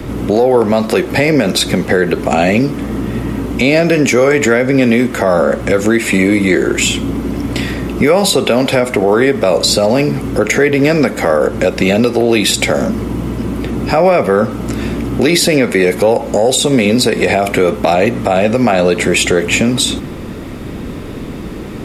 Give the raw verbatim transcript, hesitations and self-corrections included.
lower monthly payments compared to buying, and enjoy driving a new car every few years. You also don't have to worry about selling or trading in the car at the end of the lease term. However, leasing a vehicle also means that you have to abide by the mileage restrictions,